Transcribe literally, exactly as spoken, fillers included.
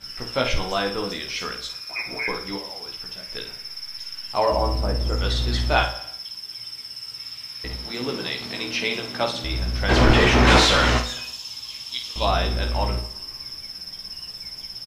Professional liability insurance, where you are always protected. Our on-site service is fast. We eliminate any chain of custody and transportation concerns. We provide an auto